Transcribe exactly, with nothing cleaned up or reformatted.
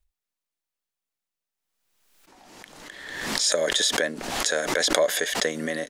So I just spent uh, best part of fifteen minutes